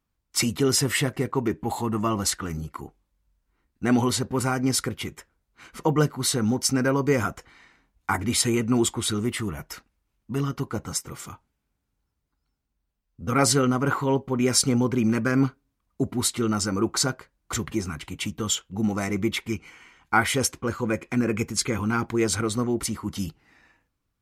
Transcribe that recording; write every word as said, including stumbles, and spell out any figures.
Cítil se však, jako by pochodoval ve skleníku. Nemohl se pořádně skrčit. V obleku se moc nedalo běhat a když se jednou zkusil vyčůrat, byla to katastrofa. Dorazil na vrchol pod jasně modrým nebem, upustil na zem ruksak, křupky značky Cheetos, gumové rybičky a šest plechovek energetického nápoje s hroznovou příchutí.